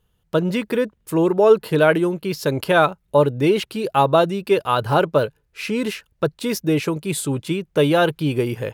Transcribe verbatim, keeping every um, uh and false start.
पंजीकृत फ़्लोरबॉल खिलाड़ियों की संख्या और देश की आबादी के आधार पर शीर्ष पच्चीस देशों की सूची तैयार की गई है।